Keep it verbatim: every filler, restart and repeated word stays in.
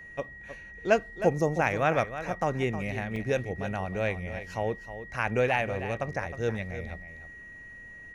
แล้วผมสงสัยว่าแบบถ้าตอนเย็นไงฮะมีเพื่อนผมมานอนด้วยอย่างเงี้ยเขาทานด้วยได้ไหมหรือว่าต้องจ่ายเพิ่มยังไงครับ